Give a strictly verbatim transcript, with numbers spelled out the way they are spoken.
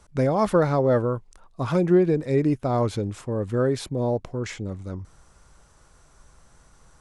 They offer, however, one hundred eighty thousand dollars for a very small portion of them.